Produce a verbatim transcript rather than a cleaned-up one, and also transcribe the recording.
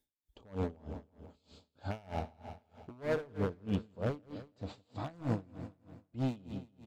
twenty-one. Ha! What a relief, right? To finally be